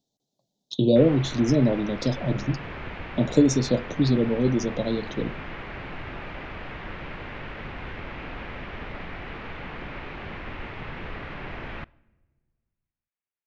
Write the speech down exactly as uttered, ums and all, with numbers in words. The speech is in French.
Il a alors utilisé un ordinateur Adi, un prédécesseur plus élaboré des appareils actuels.